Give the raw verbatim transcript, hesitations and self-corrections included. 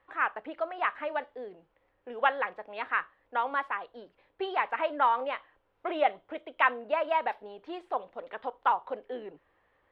ค่ะแต่พี่ก็ไม่อยากให้วันอื่นหรือวันหลังจากนี้ค่ะน้องมาสายอีกพี่อยากจะให้น้องเนี่ยเปลี่ยนพฤติกรรมแย่ๆแบบนี้ที่ส่งผลกระทบต่อคนอื่น